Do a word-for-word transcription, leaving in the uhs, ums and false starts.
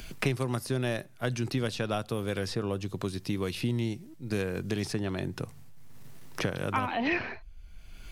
Che informazione aggiuntiva ci ha dato avere il sierologico positivo ai fini de- dell'insegnamento? Cioè, ah,